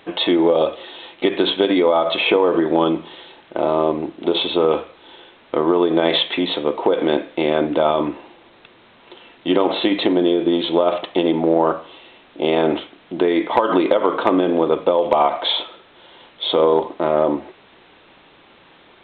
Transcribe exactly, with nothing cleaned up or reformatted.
to uh, get this video out to show everyone. Um, this is a, a really nice piece of equipment, and um, you don't see too many of these left anymore, and they hardly ever come in with a bell box. So um,